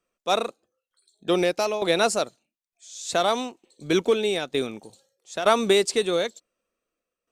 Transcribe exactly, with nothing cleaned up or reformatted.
पर जो नेता लोग हैं ना सर, शर्म बिल्कुल नहीं आती उनको, शर्म बेच के जो है